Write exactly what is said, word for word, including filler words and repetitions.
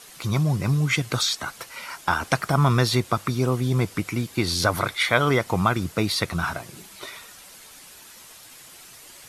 k němu nemůže dostat a tak tam mezi papírovými pytlíky zavrčel jako malý pejsek na hraní.